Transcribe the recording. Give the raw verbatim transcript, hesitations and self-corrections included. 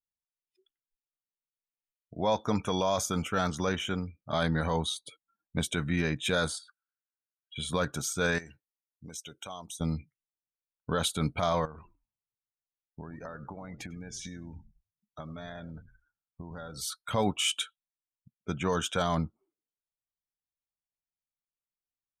Welcome to Lost in Translation. I'm your host, Mister V H S. Just like to say, Mister Thompson, rest in power. We are going to miss you, a man who has coached the Georgetown